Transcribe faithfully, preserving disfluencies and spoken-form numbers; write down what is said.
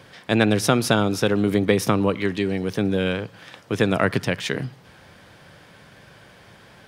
And then there's some sounds that are moving based on what you're doing within the, within the architecture.